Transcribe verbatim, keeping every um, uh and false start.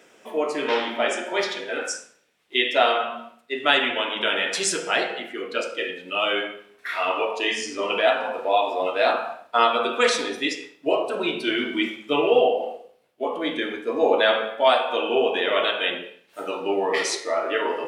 For too long you face a question, and it's, it, um, it may be one you don't anticipate if you're just getting to know uh, what Jesus is on about, what the Bible's on about. Uh, but the question is this: what do we do with the law? What do we do with the law? Now, by the law there, I don't mean the law of Australia or